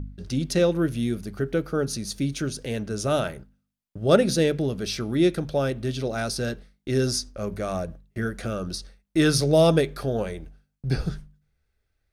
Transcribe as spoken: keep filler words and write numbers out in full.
a detailed review of the cryptocurrency's features and design. One example of a Sharia-compliant digital asset is, oh God, here it comes, Islamic coin.